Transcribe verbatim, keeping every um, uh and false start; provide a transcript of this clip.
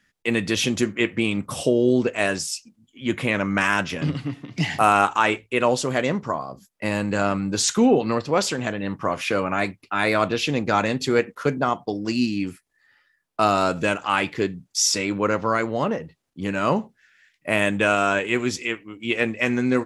in addition to it being cold as you can't imagine, uh, I it also had improv, and um, the school Northwestern had an improv show, and I I auditioned and got into it. Could not believe uh, that I could say whatever I wanted, you know, and uh, it was it and and then there